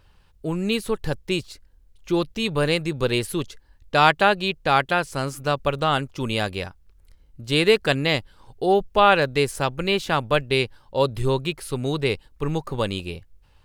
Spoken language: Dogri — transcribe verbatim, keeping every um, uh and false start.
उन्नी सौ ठत्ती च, चौत्ती ब'रें दी बरेसू च, टाटा गी टाटा सन्स दा प्रधान चुनेआ गेआ, जेह्‌दे कन्नै ओह् भारत दे सभनें शा बड्डे औद्योगिक समूह् दे प्रमुख बनी गे।